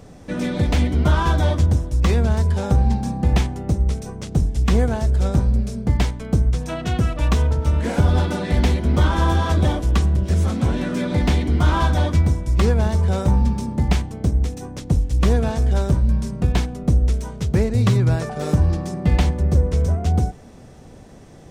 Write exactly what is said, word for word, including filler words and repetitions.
Here I come, here I come. Girl, I know you need my love. Yes, I know you really need my love. Here I come, here I come. Baby, here I come.